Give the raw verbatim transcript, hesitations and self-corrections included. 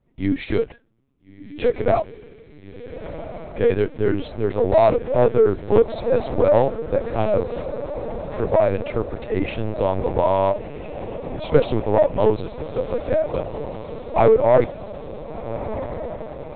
you should check it out. Okay, there, there's there's a lot of other books as well that kind of provide interpretations on the law, especially with the law of Moses and stuff like that. But I would argue